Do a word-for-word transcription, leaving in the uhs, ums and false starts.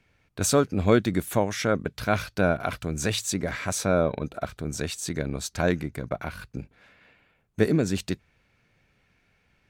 Das sollten heutige Forscher, Betrachter, achtundsechziger-Hasser und achtundsechziger-Nostalgiker beachten. Wer immer sich